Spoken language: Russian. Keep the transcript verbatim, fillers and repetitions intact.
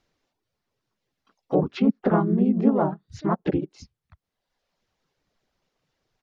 Очень странные дела смотреть.